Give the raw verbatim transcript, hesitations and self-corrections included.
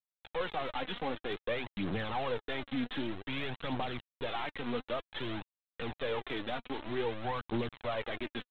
First, I, I just want to say thank you, man. I want to thank you to being somebody that I can look up to and say, okay, that's what real work looks like. I get to